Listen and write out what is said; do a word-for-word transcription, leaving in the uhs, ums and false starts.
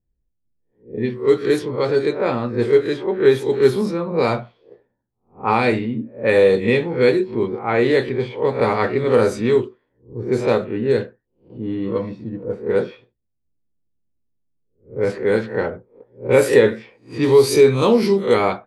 Ele foi preso por quase oitenta anos, ele foi preso, ficou preso, ficou preso uns anos lá. Aí, é, nego velho e tudo. Aí, aqui, deixa eu te contar, aqui no Brasil, você sabia que homicídio prescreve? Prescreve, cara. Prescreve. Se você não julgar